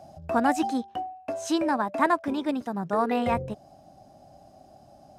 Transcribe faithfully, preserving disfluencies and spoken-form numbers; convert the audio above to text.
この時期、秦野は他の国々との同盟や敵